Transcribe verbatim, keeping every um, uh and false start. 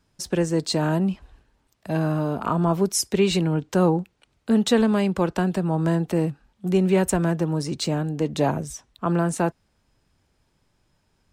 unsprezece ani am avut sprijinul tău în cele mai importante momente din viața mea de muzician de jazz. Am lansat